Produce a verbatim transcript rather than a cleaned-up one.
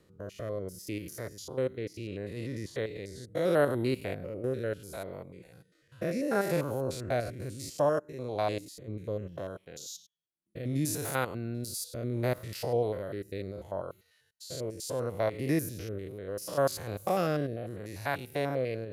Si solo che si dice della mia della mia and I also have sparkling lights in the darkness and these mountains and that control everything in the heart, so it's sort of like it is really it's kind of fun and happy family.